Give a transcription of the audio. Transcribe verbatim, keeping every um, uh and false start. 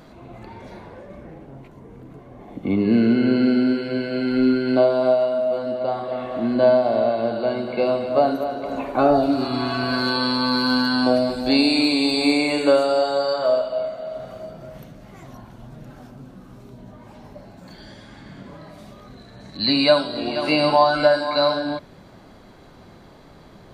إنا فتحنا لك فتحا مبينا ليغفر لك